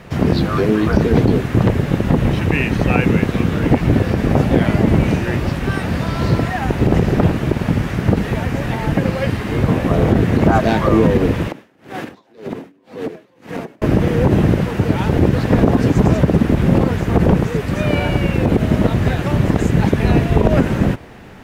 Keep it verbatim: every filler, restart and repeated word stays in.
It's very critical. It should be sideways over again. Yeah. Back roll.